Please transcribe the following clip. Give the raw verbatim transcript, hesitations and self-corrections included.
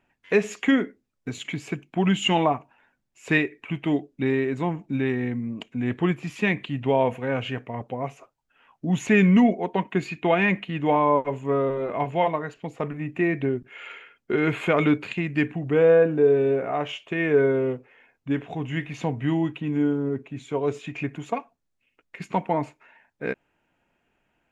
Est-ce que, est-ce que cette pollution-là, c'est plutôt les, en- les, les politiciens qui doivent réagir par rapport à ça? Ou c'est nous, en tant que citoyens, qui doivent euh, avoir la responsabilité de euh, faire le tri des poubelles, euh, acheter euh, des produits qui sont bio et qui, ne, qui se recyclent et tout ça? Qu'est-ce que tu en penses? Euh,